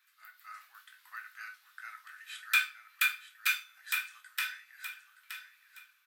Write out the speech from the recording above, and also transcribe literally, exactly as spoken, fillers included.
I've uh, worked it quite a bit. We've got it very straight. Got it very straight. Actually, it's looking very good. It's looking very good.